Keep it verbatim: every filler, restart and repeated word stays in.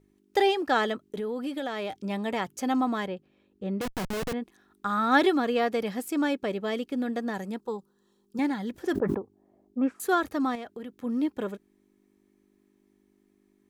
ഇത്രയും കാലം രോഗികളായ ഞങ്ങടെ അച്ഛനമ്മമാരെ എൻറെ സഹോദരൻ ആരും അറിയാതെ രഹസ്യമായി പരിപാലിക്കുന്നുണ്ടെന്ന് അറിഞ്ഞപ്പോ ഞാൻ അത്ഭുതപ്പെട്ടു. നിസ്വാർത്ഥമായ ഒരു പുണ്യപ്രവൃത്തി.